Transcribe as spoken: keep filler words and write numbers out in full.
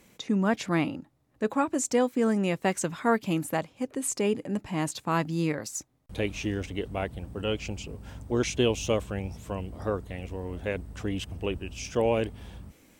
too much rain. The crop is still feeling the effects of hurricanes that hit the state in the past five years. It takes years to get back into production, so we're still suffering from hurricanes where we've had trees completely destroyed.